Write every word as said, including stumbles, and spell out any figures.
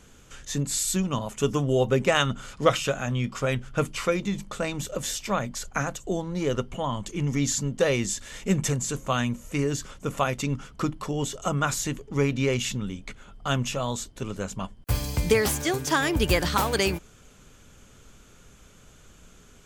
Since soon after the war began, Russia and Ukraine have traded claims of strikes at or near the plant in recent days, intensifying fears the fighting could cause a massive radiation leak. I'm Charles de Ledesma. There's still time to get holiday